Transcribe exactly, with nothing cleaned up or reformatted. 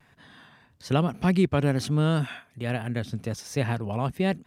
Selamat pagi pada anda semua. Diharap anda sentiasa sihat walafiat